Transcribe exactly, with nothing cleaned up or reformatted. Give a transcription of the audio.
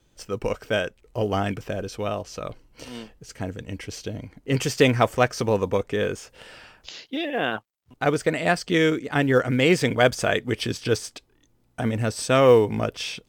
to the book that aligned with that as well. So mm. it's kind of an interesting, interesting how flexible the book is. Yeah. I was going to ask you, on your amazing website, which is just, I mean, has so much